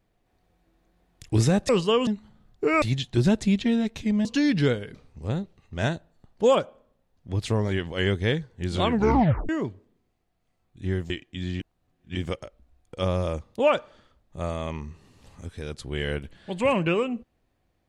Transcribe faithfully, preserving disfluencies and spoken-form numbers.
Was that T- was, that was, yeah. T J, was that T J that came in? It's T J. What? Matt? What? What's wrong with you? Are you okay? Is I'm good. You. You're, you, you've, uh... What? Um... Okay, that's weird. What's wrong, Dylan?